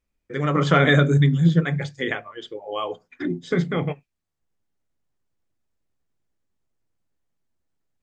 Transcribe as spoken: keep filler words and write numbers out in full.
Tengo una personalidad en inglés y una en castellano. Y es como, wow.